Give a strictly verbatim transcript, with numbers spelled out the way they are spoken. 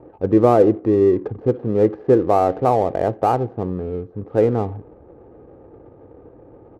Og det var et øh, koncept, som jeg ikke selv var klar over, da jeg startede som, øh, som træner.